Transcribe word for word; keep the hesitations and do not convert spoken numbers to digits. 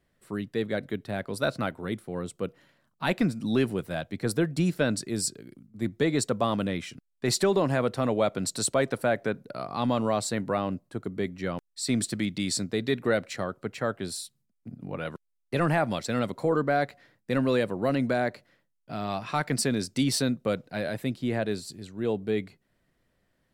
freak. They've got good tackles. That's not great for us, but I can live with that because their defense is the biggest abomination. They still don't have a ton of weapons, despite the fact that uh, Amon-Ra Saint Brown took a big jump. Seems to be decent. They did grab Chark, but Chark is whatever. They don't have much. They don't have a quarterback. They don't really have a running back. Uh, Hockenson is decent, but I, I think he had his, his real big